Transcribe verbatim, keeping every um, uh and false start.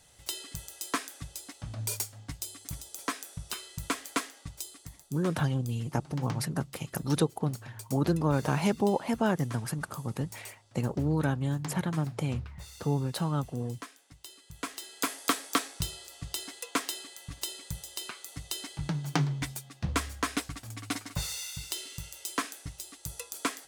물론 당연히 나쁜 거라고 생각해. 그러니까 무조건 모든 걸 다 해보, 해봐야 된다고 생각하거든. 내가 우울하면 사람한테 도움을 청하고,